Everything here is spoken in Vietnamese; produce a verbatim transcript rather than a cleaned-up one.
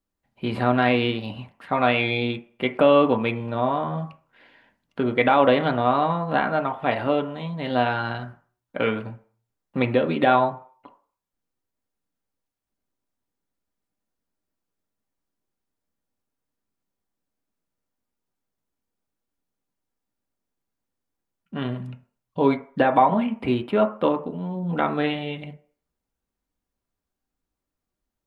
Thì sau này sau này cái cơ của mình nó từ cái đau đấy mà nó giãn ra nó khỏe hơn ấy, nên là ừ mình đỡ bị đau. Ừ. Hồi đá bóng ấy thì trước tôi cũng đam mê.